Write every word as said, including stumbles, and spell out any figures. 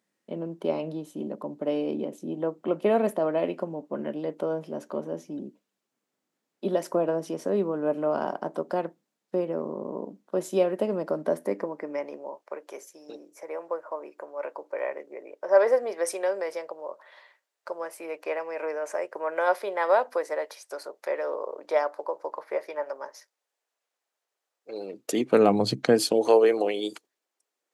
en un tianguis y lo compré y así. Lo, lo quiero restaurar y como ponerle todas las cosas y, y las cuerdas y eso y volverlo a, a tocar. Pero pues sí, ahorita que me contaste como que me animó, porque sí, sería un buen hobby como recuperar el violín. O sea, a veces mis vecinos me decían como, como así de que era muy ruidosa y como no afinaba, pues era chistoso, pero ya poco a poco fui afinando más. Mm, Sí, pues la música es un hobby muy,